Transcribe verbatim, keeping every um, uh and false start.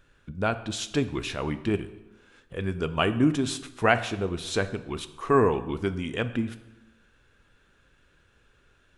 did not distinguish how he did it, and in the minutest fraction of a second was curled within the empty